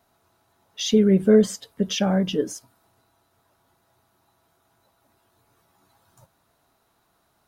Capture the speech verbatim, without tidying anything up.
She reversed the charges.